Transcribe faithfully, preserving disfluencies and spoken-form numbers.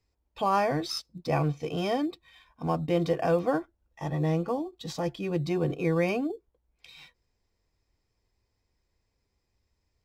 pliers down at the end. I'm going to bend it over at an angle, just like you would do an earring.